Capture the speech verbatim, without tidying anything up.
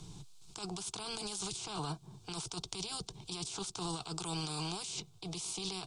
Как бы странно ни звучало, но в тот период я чувствовала огромную мощь и бессилие